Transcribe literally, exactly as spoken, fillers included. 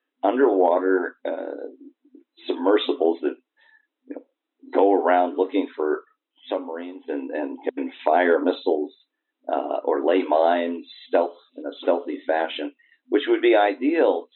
underwater uh, submersibles that you know, go around looking for submarines and, and can fire missiles uh, or lay mines stealth in a stealthy fashion, which would be ideal